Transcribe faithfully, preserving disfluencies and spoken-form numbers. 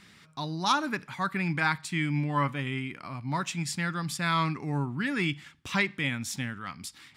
A lot of it harkening back to more of a uh, marching snare drum sound, or really pipe band snare drums.